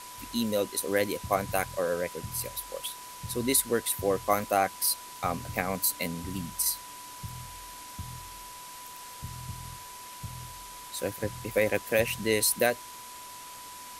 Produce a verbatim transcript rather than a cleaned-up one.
the email is already a contact or a record in Salesforce. So this works for contacts, um, accounts, and leads. So if I, if I refresh this, that